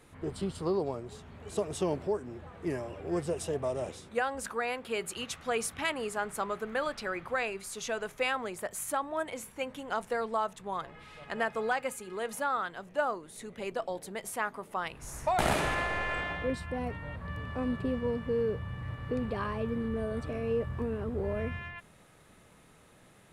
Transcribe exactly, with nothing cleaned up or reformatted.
To teach little ones something so important, you know, what does that say about us? Young's grandkids each placed pennies on some of the military graves to show the families that someone is thinking of their loved one and that the legacy lives on of those who paid the ultimate sacrifice. Respect um, people who, who died in the military on a war.